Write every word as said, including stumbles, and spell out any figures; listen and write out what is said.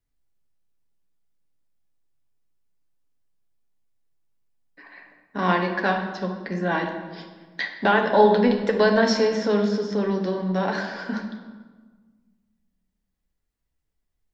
Harika, çok güzel. Ben oldu bitti bana şey sorusu sorulduğunda